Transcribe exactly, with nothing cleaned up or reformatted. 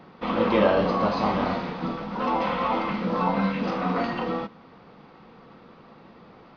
Ok, la station là.